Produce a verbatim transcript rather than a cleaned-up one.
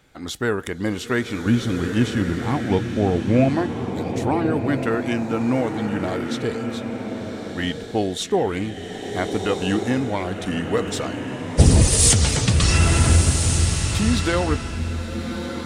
Atmospheric Administration recently issued an outlook for a warmer and drier winter in the northern United States. Read the full story at the W N Y T website. Teasdale